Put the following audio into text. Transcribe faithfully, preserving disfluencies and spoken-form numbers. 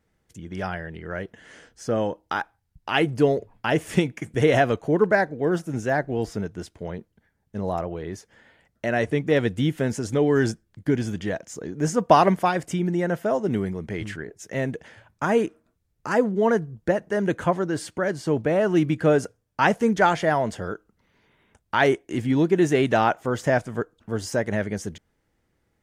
The irony, right? So I I don't I think they have a quarterback worse than Zach Wilson at this point in a lot of ways. And I think they have a defense that's nowhere as good as the Jets. This is a bottom five team in the N F L, the New England Patriots. And I I want to bet them to cover this spread so badly because I think Josh Allen's hurt. I if you look at his A DOT first half versus second half against the